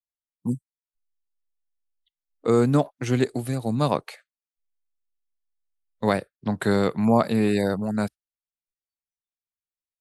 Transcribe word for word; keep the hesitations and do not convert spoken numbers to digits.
Mmh. Heu, non, je l'ai ouvert au Maroc. Ouais, donc heu, moi et heu, mon as